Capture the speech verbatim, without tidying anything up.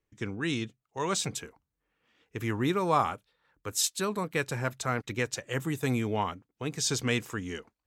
you can read or listen to. If you read a lot, but still don't get to have time to get to everything you want, Blinkist is made for you.